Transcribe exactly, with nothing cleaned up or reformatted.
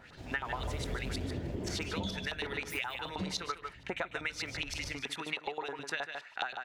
now artists release singles and then they release the album, and we sort of pick up the bits and pieces in between it all and uh, uh,